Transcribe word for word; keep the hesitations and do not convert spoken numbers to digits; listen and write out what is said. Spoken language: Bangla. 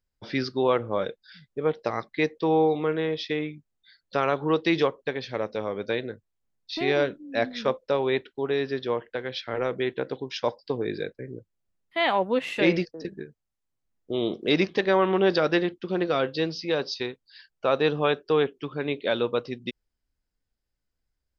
অফিস গোয়ার হয়, এবার তাকে তো মানে সেই তাড়াহুড়োতেই জ্বরটাকে সারাতে হবে, তাই না? সে হুম আর হুম এক হুম। সপ্তাহ ওয়েট করে যে জ্বরটাকে সারাবে, এটা তো খুব শক্ত হয়ে যায়, তাই না? হ্যাঁ, এই অবশ্যই। দিক থেকে হুম এই দিক থেকে আমার মনে হয় যাদের একটুখানি আর্জেন্সি আছে, তাদের হয়তো একটুখানি অ্যালোপ্যাথির দিক